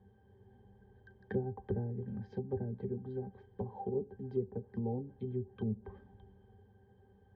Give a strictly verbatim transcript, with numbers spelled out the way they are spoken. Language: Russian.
Как правильно собрать рюкзак в поход Декатлон ютуб.